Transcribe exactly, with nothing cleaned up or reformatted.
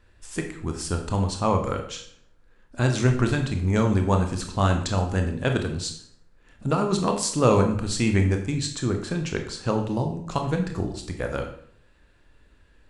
thick with Sir Thomas Hawerburch, as representing the only one of his clientele then in evidence, and I was not slow in perceiving that these two eccentrics held long conventicles together.